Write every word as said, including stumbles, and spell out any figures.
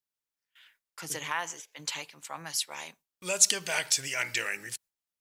'Cause it has, it's been taken from us, right? Let's get back to The Undoing. We've